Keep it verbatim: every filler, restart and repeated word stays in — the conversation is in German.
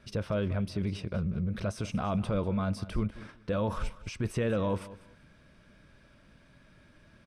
nicht der Fall. Wir haben es hier wirklich mit einem klassischen Abenteuerroman zu tun, der auch speziell darauf